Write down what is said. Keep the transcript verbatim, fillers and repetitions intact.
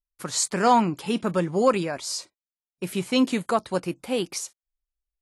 for strong, capable warriors. If you think you've got what it takes,